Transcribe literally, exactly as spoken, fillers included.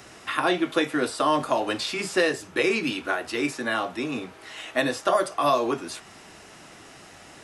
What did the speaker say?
how you could play through a song called When She Says Baby by Jason Aldean, and it starts uh, with this